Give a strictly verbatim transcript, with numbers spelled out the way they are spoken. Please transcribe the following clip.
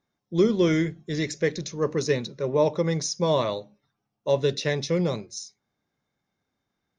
Lulu is expected to represent the welcoming smile of the Chanchunans.